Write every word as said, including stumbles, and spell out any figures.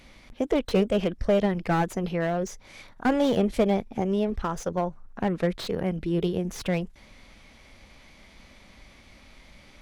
Hitherto they had played on gods and heroes, on the infinite and the impossible, on virtue and beauty and strength.